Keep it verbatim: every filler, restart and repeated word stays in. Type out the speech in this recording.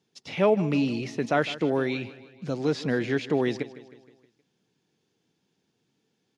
tell me, since our story, the listeners, your story is going to